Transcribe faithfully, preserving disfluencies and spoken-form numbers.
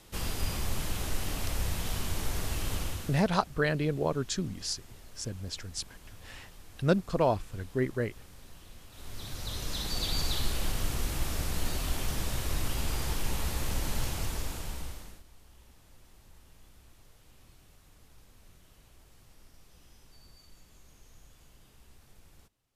"And had hot brandy and water too, you see," said Mister Inspector, and then cut off at a great rate.